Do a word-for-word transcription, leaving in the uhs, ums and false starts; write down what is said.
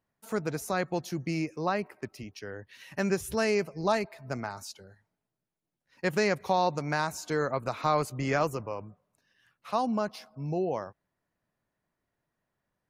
for the disciple to be like the teacher, and the slave like the master. If they have called the master of the house Beelzebub, how much more